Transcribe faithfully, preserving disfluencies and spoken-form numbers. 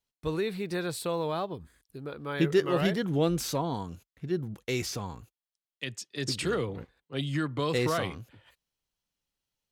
believe he did a solo album. Am I, am I, he did. Well, right? He did one song. He did a song. It's it's Big true. Right? You're both a right. Song.